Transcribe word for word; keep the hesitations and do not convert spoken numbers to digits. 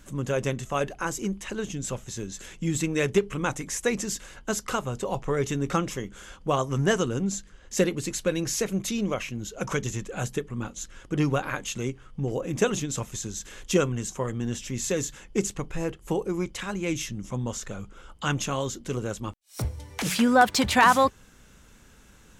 identified as intelligence officers, using their diplomatic status as cover to operate in the country, while the Netherlands said it was expelling seventeen Russians accredited as diplomats, but who were actually more intelligence officers. Germany's foreign ministry says it's prepared for a retaliation from Moscow. I'm Charles de Ledesma. If you love to travel,